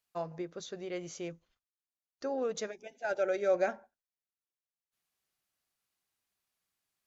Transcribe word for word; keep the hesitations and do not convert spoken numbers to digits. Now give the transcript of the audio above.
hobby, posso dire di sì. Tu ci hai mai pensato allo yoga?